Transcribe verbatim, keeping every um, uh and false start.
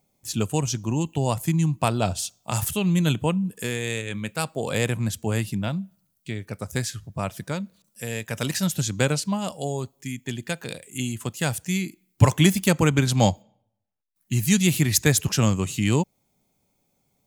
της λεωφόρου Συγκρού, το Atheneum Palace. Αυτόν μήνα λοιπόν, ε, μετά από έρευνες που έγιναν και καταθέσεις που πάρθηκαν, ε, καταλήξαν στο συμπέρασμα ότι τελικά η φωτιά αυτή προκλήθηκε από εμπειρισμό. Οι δύο διαχειριστές του ξενοδοχείου